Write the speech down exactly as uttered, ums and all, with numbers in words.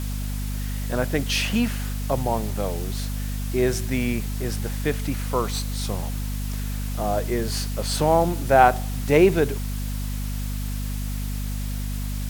And I think chief among those is the is the fifty-first Psalm. Uh, is a psalm that David